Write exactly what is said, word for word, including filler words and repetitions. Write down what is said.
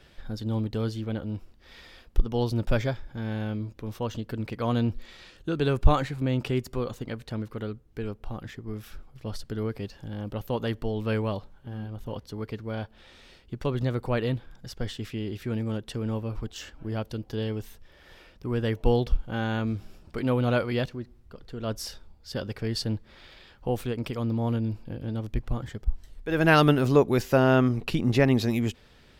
as he normally does. He went out and put the balls in the pressure, um, but unfortunately couldn't kick on. And a little bit of a partnership for me and Keats, but I think every time we've got a bit of a partnership, we've, we've lost a bit of wicket. Uh, but I thought they bowled very well. Um, I thought it's a wicket where you're probably never quite in, especially if you if you're only going at two and over, which we have done today with the way they've bowled. Um, but no, we're not out of it yet. We've got two lads set at the crease, and hopefully they can kick on the morning and, and have a big partnership. Bit of an element of luck with um, Keaton Jennings. I think he was